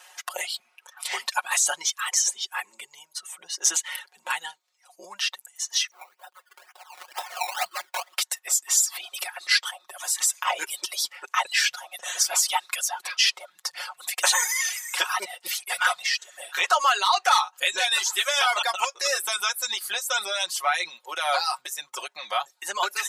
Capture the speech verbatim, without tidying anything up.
sprechen. Und, aber ist doch nicht, ah, ist es nicht angenehm zu flüstern? Es ist, mit meiner hohen Stimme ist es schwierig. Es ist weniger anstrengend, aber es ist eigentlich anstrengend. Alles, was Jan gesagt hat, stimmt. Und wie gesagt, gerade wie deine Stimme. Red doch mal lauter! Wenn deine Stimme kaputt ist, dann sollst du nicht flüstern, sondern schweigen. Oder ja. ein bisschen drücken, wa? Und das,